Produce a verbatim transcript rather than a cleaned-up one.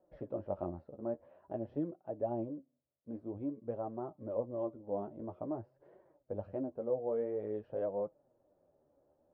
שלטון של החמאס. זאת אומרת, אנשים עדיין מזוהים ברמה מאוד מאוד גבוהה עם החמאס, ולכן אתה לא רואה שיירות